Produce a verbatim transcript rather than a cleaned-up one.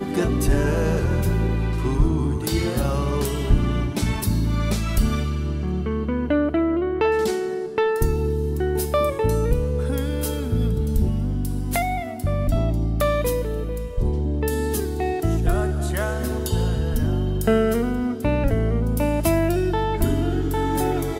กับเธอผู้เดียว